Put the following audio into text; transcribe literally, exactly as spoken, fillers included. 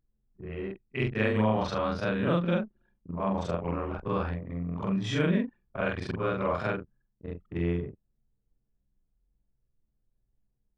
Eh, este año vamos a avanzar en otra, vamos a ponerlas todas en, en condiciones para que se pueda trabajar este,